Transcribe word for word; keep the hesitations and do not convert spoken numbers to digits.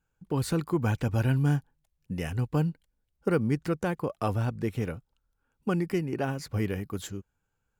पसलको वातावरणमा न्यानोपन र मित्रताको अभाव देखेर म निकै निराश भइरहेको छु।